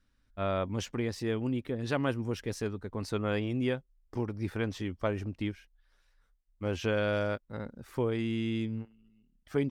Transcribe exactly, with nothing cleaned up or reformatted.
Uh, uma experiência única. Jamais me vou esquecer do que aconteceu na Índia, por diferentes e vários motivos. Mas uh, uh, foi, foi